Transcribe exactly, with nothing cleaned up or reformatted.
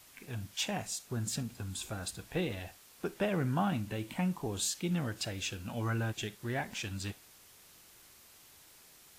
and chest when symptoms first appear, but bear in mind they can cause skin irritation or allergic reactions if